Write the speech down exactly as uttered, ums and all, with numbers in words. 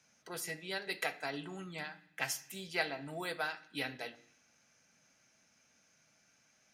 procedían de Cataluña, Castilla la Nueva y Andalucía.